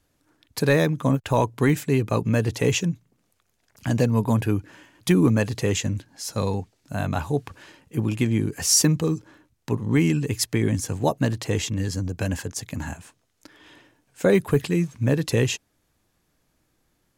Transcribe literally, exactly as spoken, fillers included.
Today I'm going to talk briefly about meditation, and then we're going to do a meditation. So um, I hope it will give you a simple but real experience of what meditation is and the benefits it can have. Very quickly, meditation.